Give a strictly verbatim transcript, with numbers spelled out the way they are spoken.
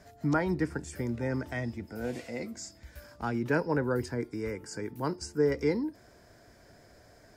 Main difference between them and your bird eggs, uh, you don't want to rotate the eggs. So once they're in,